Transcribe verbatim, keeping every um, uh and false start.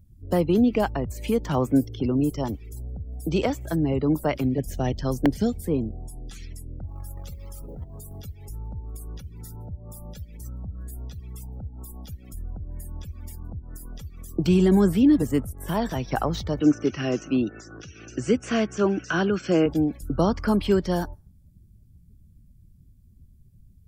bei weniger als viertausend Kilometern. Die Erstanmeldung war Ende zweitausendvierzehn. Die Limousine besitzt zahlreiche Ausstattungsdetails wie Sitzheizung, Alufelgen, Bordcomputer,